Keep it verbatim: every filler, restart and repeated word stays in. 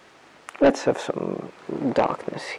Let's have some darkness